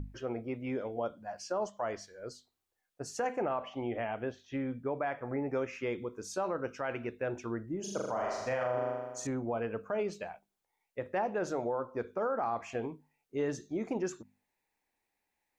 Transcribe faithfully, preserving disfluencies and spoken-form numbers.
is going to give you and what that sales price is. The second option you have is to go back and renegotiate with the seller to try to get them to reduce the price down to what it appraised at. If that doesn't work, the third option is you can just